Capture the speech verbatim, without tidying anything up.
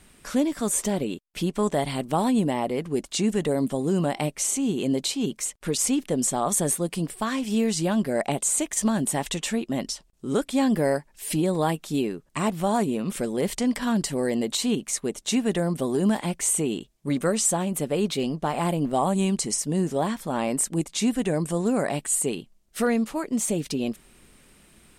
Clinical study, people that had volume added with Juvederm Voluma X C in the cheeks perceived themselves as looking five years younger at six months after treatment. Look younger, feel like you. Add volume for lift and contour in the cheeks with Juvederm Voluma X C. Reverse signs of aging by adding volume to smooth laugh lines with Juvederm Volure X C. For important safety and